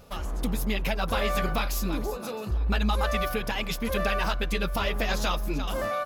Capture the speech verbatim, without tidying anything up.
Du bist mir in keiner Weise gewachsen. Meine Mama hat dir die Flöte eingespielt und deine hat mit dir eine Pfeife erschaffen.